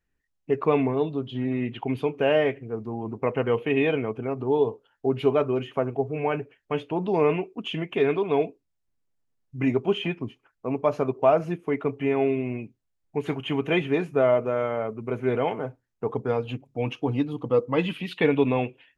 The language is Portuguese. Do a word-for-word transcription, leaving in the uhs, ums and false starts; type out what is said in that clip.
reclamando de, de comissão técnica, do, do próprio Abel Ferreira, né, o treinador, ou de jogadores que fazem corpo mole, mas todo ano o time, querendo ou não, briga por títulos. Ano passado quase foi campeão consecutivo três vezes da, da- do Brasileirão, né? Que é o campeonato de pontos corridos, o campeonato mais difícil, querendo ou não,